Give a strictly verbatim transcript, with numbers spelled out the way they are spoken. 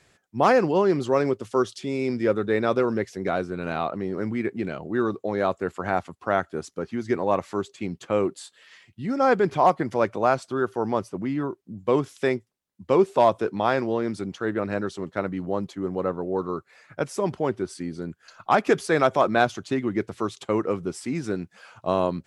Mayan Williams running with the first team the other day. Now they were mixing guys in and out. I mean, and we, you know, we were only out there for half of practice, but he was getting a lot of first team totes. You and I have been talking for like the last three or four months that we were both think, both thought that Mayan Williams and Travion Henderson would kind of be one, two in whatever order at some point this season. I kept saying I thought Master Teague would get the first tote of the season. Um,